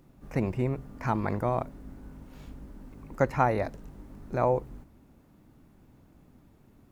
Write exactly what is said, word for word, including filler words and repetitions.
สิ่งที่ทำมันก็ก็ใช่อ่ะแล้ว